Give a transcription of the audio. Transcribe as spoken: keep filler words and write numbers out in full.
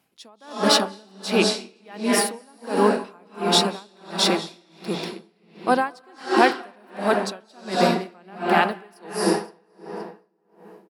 चौदह दशमलव छः यानी सोलह करोड़ भारतीय शराब के नशे में धुत थे और आजकल हर तरफ बहुत चर्चा में रहने वाला कैनबिस